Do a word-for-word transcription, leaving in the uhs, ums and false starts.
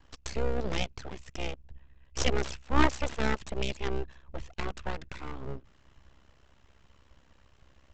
too late to escape. She must force herself to meet him with outward calm.